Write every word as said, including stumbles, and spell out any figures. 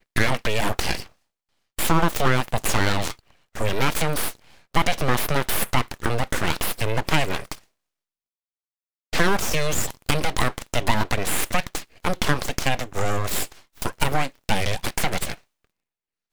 great deity, forty like the child who imagines that it must not step on the cracks in the pavement. House Hughes ended up developing strict and complicated rules for every daily activity.